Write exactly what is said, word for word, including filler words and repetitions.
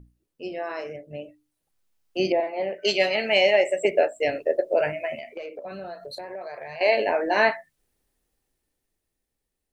Y yo, ay, Dios mío. Y yo en el, y yo en el medio de esa situación, te, te podrás imaginar. Y ahí fue cuando entonces lo agarré a él, a hablar.